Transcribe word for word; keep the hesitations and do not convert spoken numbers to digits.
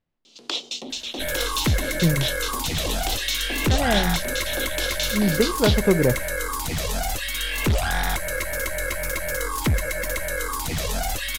Sim. É. Dentro da fotografia.